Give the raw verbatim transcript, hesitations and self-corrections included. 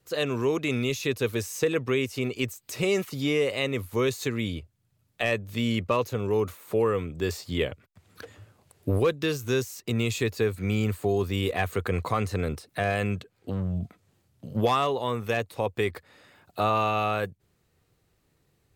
and Road Initiative is celebrating its tenth year anniversary at the Belt and Road Forum this year. What does this initiative mean for the African continent? And while on that topic, uh,